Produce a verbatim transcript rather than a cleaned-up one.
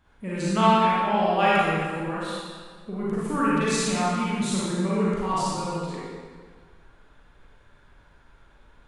It is not at all likely, of course, but we prefer to discount even so remote a possibility.